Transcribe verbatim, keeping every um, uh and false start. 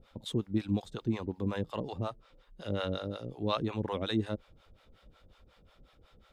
مقصود بالمقسطين ربما يقرأها ويمر عليها